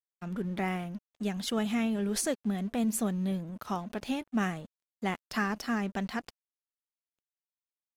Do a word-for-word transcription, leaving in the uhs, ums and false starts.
ความรุนแรงยังช่วยให้รู้สึกเหมือนเป็นส่วนหนึ่งของประเทศใหม่และท้าทายบรรทัด